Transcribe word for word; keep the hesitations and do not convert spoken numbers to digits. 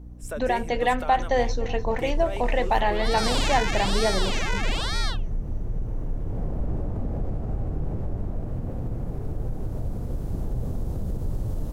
Durante gran parte de su recorrido corre paralelamente al Tranvía del Este.